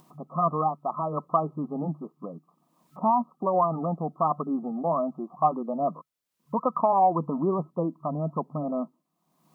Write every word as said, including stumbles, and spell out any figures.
to counteract the higher prices and interest rates. Cash flow on rental properties in Lawrence is harder than ever. Book a call with the Real Estate Financial Planner